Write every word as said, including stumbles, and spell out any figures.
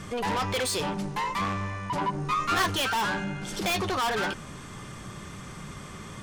に決まってるし。あ、消えた。聞きたいことがあるんだけど。